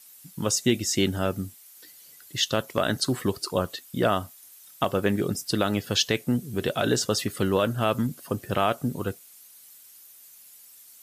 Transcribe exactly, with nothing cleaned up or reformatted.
was wir gesehen haben. Die Stadt war ein Zufluchtsort, ja, aber wenn wir uns zu lange verstecken, würde alles, was wir verloren haben, von Piraten oder